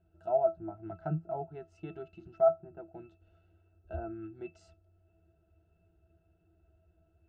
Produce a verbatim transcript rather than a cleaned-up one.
grauer zu machen. Man kann es auch jetzt hier durch diesen schwarzen Hintergrund ähm, mit